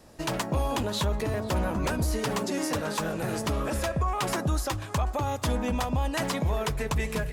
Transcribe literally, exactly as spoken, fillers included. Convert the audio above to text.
On a choqué pendant même si on dit c'est la jeunesse d'or. Et c'est bon, c'est tout ça. Papa, tu be ma manette, tu portes tes piquets.